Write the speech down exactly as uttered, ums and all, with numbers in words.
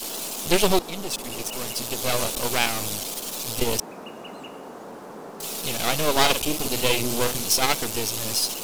there's a whole industry that's going to develop around this. You know, I know a lot of people today who work in the soccer business